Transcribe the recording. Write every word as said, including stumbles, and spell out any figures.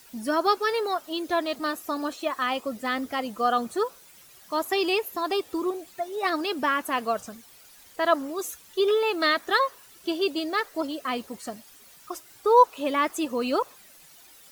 जब पनि म इन्टरनेटमा समस्या आएको जानकारी गराउँछु, कसैले सधैँ तुरुन्तै आउने बाचा गर्छन्, तर मुस्किलले मात्र केही दिनमा कोही आइपुग्छन्। कस्तो खेलाची हो यो!